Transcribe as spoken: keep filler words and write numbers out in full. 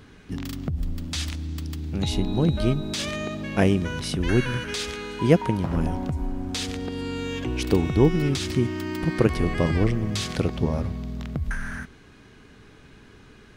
На седьмой день, а именно сегодня, я понимаю, что удобнее идти по противоположному тротуару.